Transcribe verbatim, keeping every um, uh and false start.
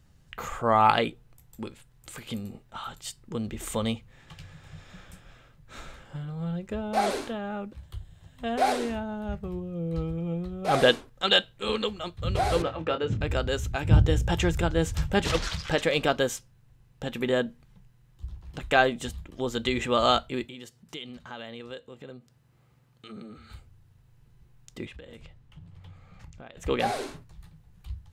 cry with freaking, oh, it just wouldn't be funny. I don't wanna go down any other world. I'm dead. I'm dead. Oh no, no, no, no, no, I got this. I got this. I got this. Petra's got this. Petra, oh, Petra ain't got this. Petra be dead. That guy just was a douche about that. He, he just didn't have any of it. Look at him. Mm. Douchebag. Alright, let's go again.